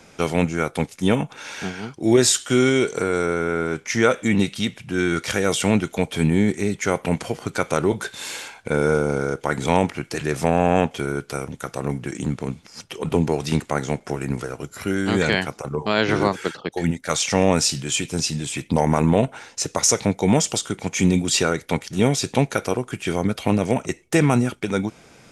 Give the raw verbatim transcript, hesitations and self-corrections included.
as vendu à ton client, Mhm. ou est-ce que euh, tu as une équipe de création de contenu et tu as ton propre catalogue, euh, par exemple, télévente, tu as un catalogue de inbound- d'onboarding, par exemple, pour les nouvelles recrues, Ok. un catalogue Ouais, je vois de un peu le truc. communication, ainsi de suite, ainsi de suite. Normalement, c'est par ça qu'on commence, parce que quand tu négocies avec ton client, c'est ton catalogue que tu vas mettre en avant et tes manières pédagogiques.